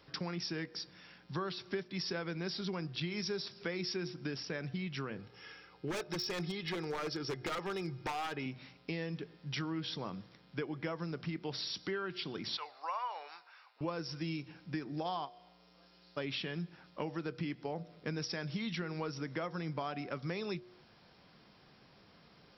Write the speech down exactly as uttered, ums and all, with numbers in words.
twenty-six, verse fifty-seven. This is when Jesus faces the Sanhedrin. What the Sanhedrin was is a governing body in Jerusalem that would govern the people spiritually. So Rome was the, the law legislation over the people, and the Sanhedrin was the governing body of mainly